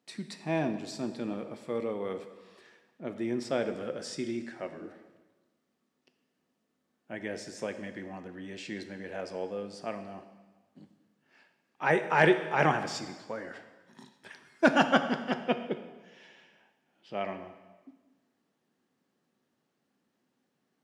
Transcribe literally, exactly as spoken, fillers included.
two ten just sent in a, a photo of, of the inside of a, a C D cover. I guess it's like maybe one of the reissues. Maybe it has all those. I don't know. I, I, I don't have a C D player. So I don't know.